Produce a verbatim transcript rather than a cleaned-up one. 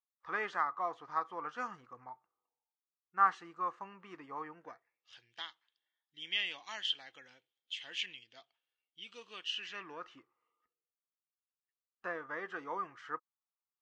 特蕾莎告诉他做了这样一个梦，那是一个封闭的游泳馆，很大，里面有二十来个人，全是女的，一个个赤身裸体，得围着游泳池